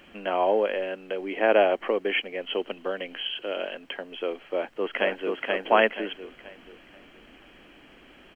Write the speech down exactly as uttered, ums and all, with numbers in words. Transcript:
No, and uh, we had a prohibition against open burnings uh, in terms of uh, those kinds of those kinds appliances. Of, kinds of